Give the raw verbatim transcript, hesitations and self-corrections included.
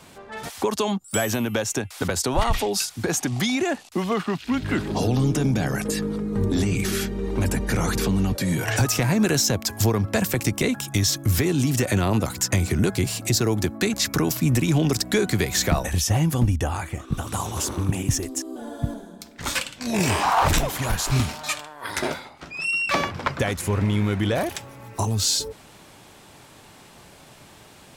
Kortom, wij zijn de beste. De beste wafels, beste bieren, de beste frieten. Holland en Barrett. Leef met de kracht van de natuur. Het geheime recept voor een perfecte cake is veel liefde en aandacht. En gelukkig is er ook de Page Profi driehonderd keukenweegschaal. Er zijn van die dagen dat alles meezit. Of juist niet. Tijd voor nieuw meubilair? Alles